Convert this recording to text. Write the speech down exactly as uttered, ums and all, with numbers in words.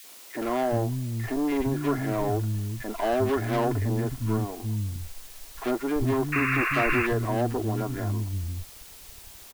In all, ten meetings were held, and all were held in this room. President Wilson presided at all but one of them.